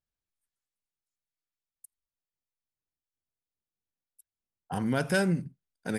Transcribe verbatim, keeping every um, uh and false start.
عامة، انا